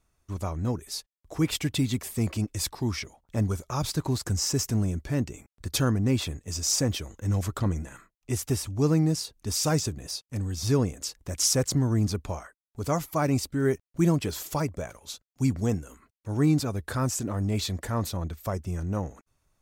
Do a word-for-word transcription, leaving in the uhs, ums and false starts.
without notice. Quick strategic thinking is crucial, and with obstacles consistently impending, determination is essential in overcoming them. It's this willingness, decisiveness, and resilience that sets Marines apart. With our fighting spirit, we don't just fight battles, we win them. Marines are the constant our nation counts on to fight the unknown.